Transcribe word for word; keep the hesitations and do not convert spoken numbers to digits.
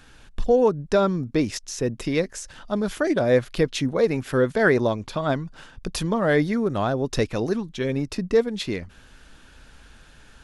"Poor dumb beast," said T X. "I'm afraid I have kept you waiting for a very long time, but tomorrow you and I will take a little journey to Devonshire."